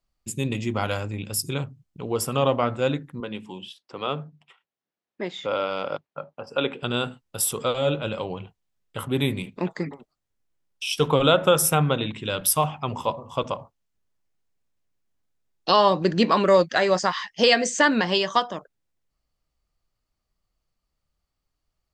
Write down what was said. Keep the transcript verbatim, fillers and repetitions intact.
اثنين نجيب على هذه الأسئلة وسنرى بعد ذلك من يفوز. تمام؟ ماشي. فأسألك أنا السؤال الأول، اخبريني، اوكي. الشوكولاتة سامة للكلاب صح أم خ- خطأ؟ اه بتجيب امراض، ايوه صح، هي مش سامة، هي خطر.